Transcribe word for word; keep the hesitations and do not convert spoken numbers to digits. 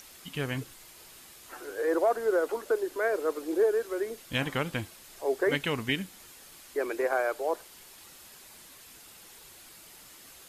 I kan vinde. Et rådyr, der er fuldstændig smaget, repræsenterer det et værdi? Ja, det gør det da. Okay. Hvad gjorde du ved det? Jamen, det har jeg bort.